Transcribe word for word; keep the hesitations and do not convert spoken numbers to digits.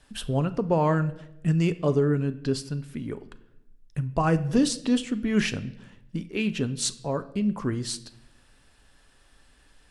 There's one at the barn and the other in a distant field. And by this distribution, the agents are increased